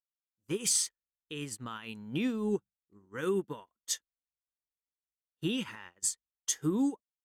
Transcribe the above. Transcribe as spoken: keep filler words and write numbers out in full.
This is my new robot. He has two